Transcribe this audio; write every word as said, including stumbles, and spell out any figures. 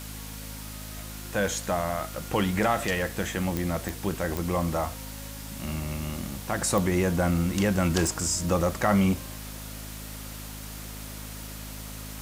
też ta poligrafia, jak to się mówi na tych płytach, wygląda mm, tak sobie, jeden, jeden dysk z dodatkami.